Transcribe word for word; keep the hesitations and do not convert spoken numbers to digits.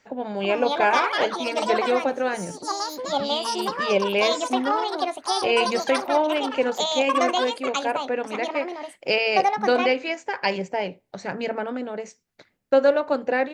como muy Como muy alocada. alocada, Él y tiene, yo yo le llevo llevo cuatro cuatro años. años. Y él es, y él es, Y, y él eh, yo es, soy joven, que no, no sé qué, yo eh, no yo puedo estoy equivocar, pero joven, que no sé qué, eh, yo me ¿dónde puedo hay fiesta? Ahí está equivocar, él. pero O sea, mi mira hermano que menor es todo eh, lo donde contrario. hay fiesta, ahí está él. O sea, mi hermano menor es todo lo contrario